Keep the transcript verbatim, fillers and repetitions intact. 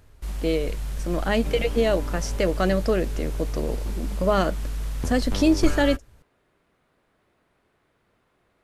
でその空いてる部屋を貸してお金を取るっていうことは最初禁止されて